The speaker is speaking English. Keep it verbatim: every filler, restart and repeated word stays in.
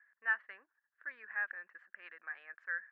Nothing, for you have anticipated my answer.